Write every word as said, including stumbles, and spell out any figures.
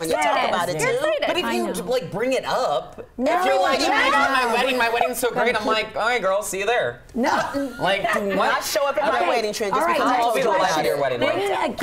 when you yes, talk about it too. But if you like bring it up, no, if you're like, oh my God, my wedding, my wedding's so great, I'm like, all right, girl, see you there. No, like, do not show up at okay. my wedding trip just because I'll be the last of your wedding.